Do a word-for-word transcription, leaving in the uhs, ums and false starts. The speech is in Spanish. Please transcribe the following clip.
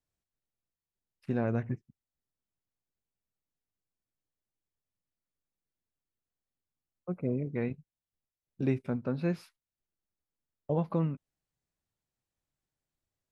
Sí, la verdad es que sí. Ok, ok. Listo, entonces vamos con...